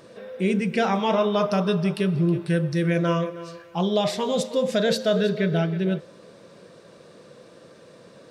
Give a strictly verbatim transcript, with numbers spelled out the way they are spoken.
এই দিকে আমার আল্লাহ তাদের দিকে ভ্রুক্ষেপ দেবে না। আল্লাহ সমস্ত ফেরেশতাদেরকে ডাক দেবে,